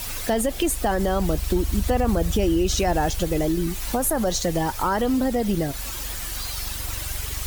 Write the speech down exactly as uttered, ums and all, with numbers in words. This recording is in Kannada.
ಕಜಕಿಸ್ತಾನ ಮತ್ತು ಇತರ ಮಧ್ಯ ಏಷ್ಯಾ ರಾಷ್ಟ್ರಗಳಲ್ಲಿ ಹೊಸ ವರ್ಷದ ಆರಂಭದ ದಿನ.